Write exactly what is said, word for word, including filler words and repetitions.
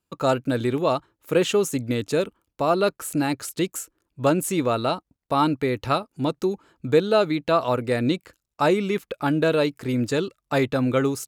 ಕಾರ್ಟ್ನಲ್ಲಿರುವ Fresho signature, ಪಾಲಕ್ snack sticks, Bansiwala, PAN petha ಮತ್ತು ಬೆಲ್ಲ wheat organic, eyelift under eye cream gel ಐಟಂಗಳು